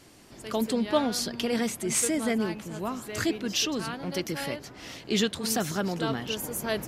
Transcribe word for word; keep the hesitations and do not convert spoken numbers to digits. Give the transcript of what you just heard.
Quand on pense qu'elle est restée seize années au pouvoir, très peu de choses ont été faites. Et je trouve ça vraiment dommage.